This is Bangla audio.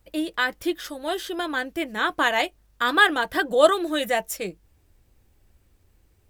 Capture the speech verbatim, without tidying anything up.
এই আর্থিক সময়সীমা মানতে না পারায় আমার মাথা গরম হয়ে যাচ্ছে।